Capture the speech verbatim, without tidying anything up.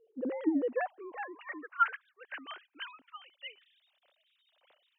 The man in the dressing gown turned upon us with a most melancholy face.